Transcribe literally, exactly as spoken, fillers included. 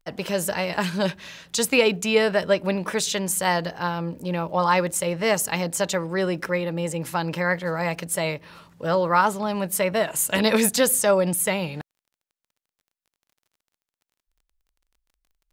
Because I, uh, just the idea that, like, when Christian said, um, you know, well, I would say this, I had such a really great, amazing, fun character, right? I could say, well, Rosalind would say this. And it was just so insane.